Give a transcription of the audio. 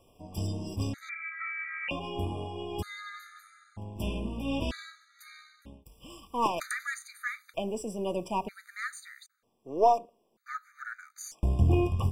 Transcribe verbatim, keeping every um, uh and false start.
Hi, I'm Rusty Frank, and this is another Tapping with the Masters. What? Our quarter notes.